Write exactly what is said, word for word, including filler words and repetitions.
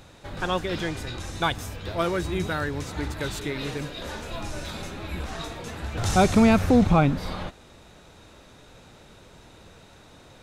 And I'll get a drinks in. Nice. I always knew Barry wanted me to go skiing with him. Uh, can we have full pints?